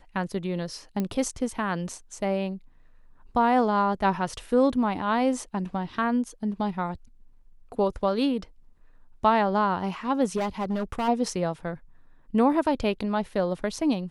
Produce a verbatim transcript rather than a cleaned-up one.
answered Yunus, and kissed his hands, saying, By Allah, thou hast filled my eyes and my hands and my heart. Quoth Walid, By Allah, I have as yet had no privacy of her, nor have I taken my fill of her singing.